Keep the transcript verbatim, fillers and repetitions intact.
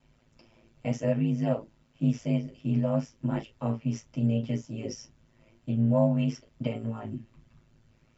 As a result, he says he lost much of his teenage years, in more ways than one.